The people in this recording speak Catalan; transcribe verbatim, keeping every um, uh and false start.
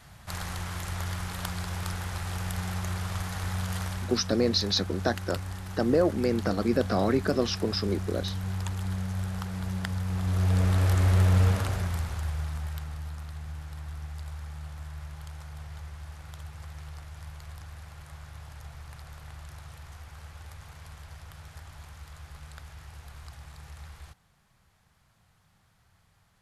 L'acostament sense contacte també augmenta la vida teòrica dels consumibles.